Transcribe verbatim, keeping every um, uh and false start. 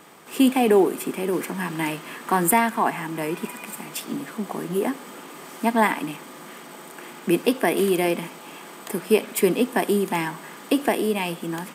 Khi thay đổi chỉ thay đổi trong hàm này, còn ra khỏi hàm đấy thì các cái giá trị này không có ý nghĩa. Nhắc lại này, biến x và y đây này, thực hiện truyền x và y vào. X và y này thì nó